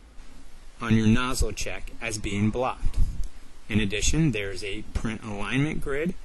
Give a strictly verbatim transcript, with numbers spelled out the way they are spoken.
on your nozzle check as being blocked. In addition, there is a print alignment grid